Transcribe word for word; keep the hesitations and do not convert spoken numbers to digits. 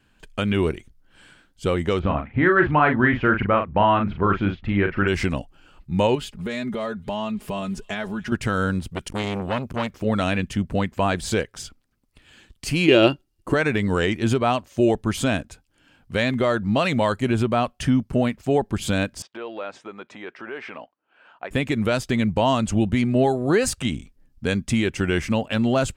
annuity. So he goes on. Here is my research about bonds versus T I A traditional. Most Vanguard bond funds average returns between one point four nine and two point five six. T I A crediting rate is about four percent. Vanguard money market is about two point four percent, still less than the T I A traditional. I think investing in bonds will be more risky than T I A traditional and less